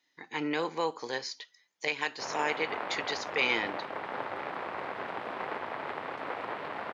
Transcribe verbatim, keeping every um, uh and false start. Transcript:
And no vocalist, they had decided to disband.